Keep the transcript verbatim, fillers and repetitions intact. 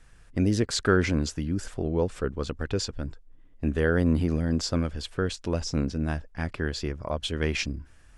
In these excursions the youthful Wilfred was a participant, and therein he learned some of his first lessons in that accuracy of observation